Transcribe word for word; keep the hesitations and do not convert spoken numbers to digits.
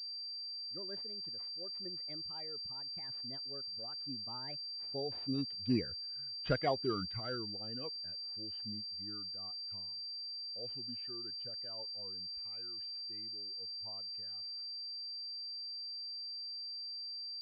You're listening to the Sportsman's Empire Podcast Network, brought to you by Full Sneak Gear. Check out their entire lineup at full sneak gear dot com. Also be sure to check out our entire stable of podcasts